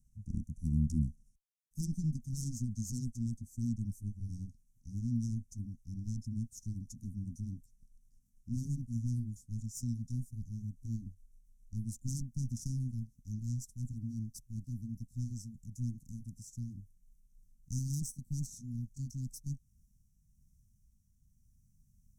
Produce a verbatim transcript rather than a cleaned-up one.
Painting the clothes are designed to make a freedom for a while. I unyoked him and led him upstream to give him a drink. Lo and behold, what a silly duffer I had been. I was grabbed by the shoulder and asked what I meant by giving the closer a drink out of the stream. I asked the questioner, did he expect